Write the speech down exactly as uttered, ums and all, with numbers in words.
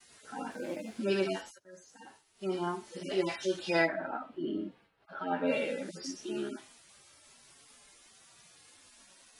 collaborator. Maybe that's the first step, you know, is that you actually care about being a collaborator versus being